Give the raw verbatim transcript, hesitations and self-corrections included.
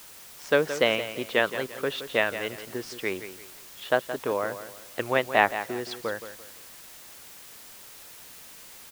So saying, he gently pushed Jem into the street, shut the door, and went back to his work.